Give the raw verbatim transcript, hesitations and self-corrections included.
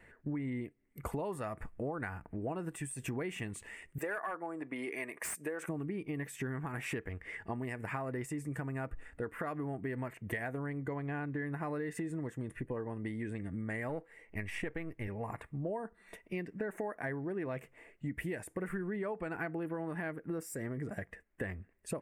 we close up or not, one of the two situations, there are going to be an ex- there's going to be an extreme amount of shipping. Um, we have the holiday season coming up. There probably won't be much gathering going on during the holiday season, which means people are going to be using mail and shipping a lot more, and therefore I really like U P S. But if we reopen, I believe we're going to have the same exact thing. So